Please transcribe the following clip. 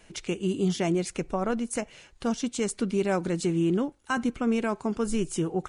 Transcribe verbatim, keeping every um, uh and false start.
i inženjerske porodice, Tošić je studirao građevinu, a diplomirao kompoziciju u